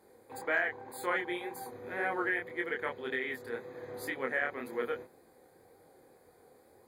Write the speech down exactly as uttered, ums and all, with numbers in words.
It's back. Soybeans, eh, we're going to have to give it a couple of days to see what happens with it.